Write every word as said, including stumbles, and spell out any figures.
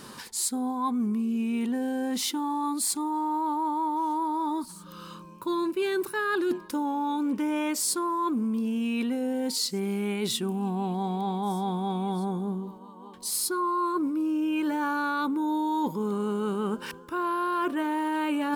cent mille chansons. Quand viendra le temps des cent mille saisons, cent mille amoureux pareils à